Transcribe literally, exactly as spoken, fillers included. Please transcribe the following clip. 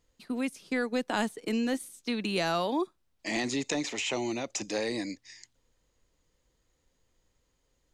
who is here with us in the studio. Angie, thanks for showing up today and